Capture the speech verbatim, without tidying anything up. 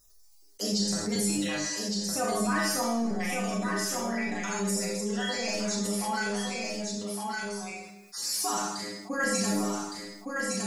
Agents are missing them. Agents so with my song, so with my story, I was like, literally, agents are falling away, agents are falling away. Fuck, where is he gonna fuck? Where is he gonna